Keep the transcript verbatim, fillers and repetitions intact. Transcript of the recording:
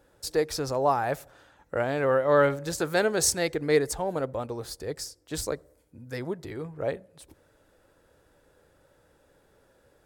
sticks is alive, right? Or or if just a venomous snake had made its home in a bundle of sticks, just like they would do, right?